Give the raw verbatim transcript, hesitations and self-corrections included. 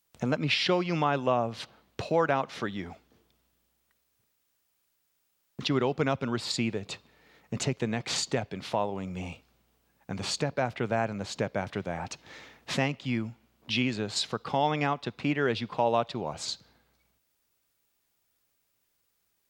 and let me show you my love poured out for you. That you would open up and receive it and take the next step in following me. And the step after that and the step after that. Thank you, Jesus, for calling out to Peter as you call out to us.